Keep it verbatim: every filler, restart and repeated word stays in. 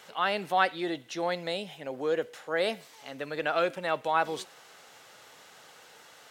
I invite you to join me in a word of prayer, and then we're going to open our Bibles.